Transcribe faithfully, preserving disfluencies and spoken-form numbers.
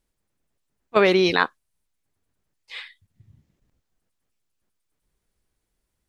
Poverina.